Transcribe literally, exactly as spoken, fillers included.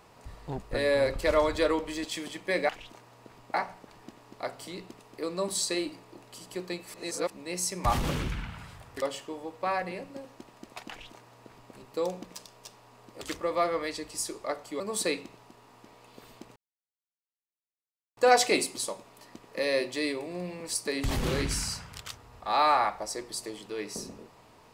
é, que era onde era o objetivo de pegar. Ah, aqui eu não sei o que, que eu tenho que fazer nesse mapa. Eu acho que eu vou para a arena. Então, aqui provavelmente aqui, aqui eu não sei. Então acho que é isso, pessoal. É, J um, Stage dois. Ah, passei pro Stage dois.